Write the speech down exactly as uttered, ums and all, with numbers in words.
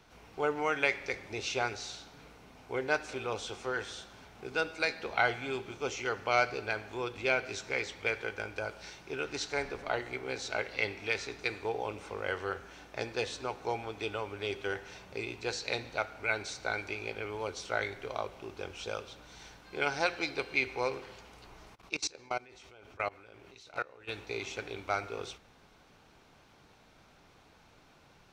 We're more like technicians. We're not philosophers. We don't like to argue because you're bad and I'm good. Yeah, this guy is better than that. You know, these kind of arguments are endless. It can go on forever. And there's no common denominator. And you just end up grandstanding and everyone's trying to outdo themselves. You know, helping the people is a management problem. It's our orientation in Bandos.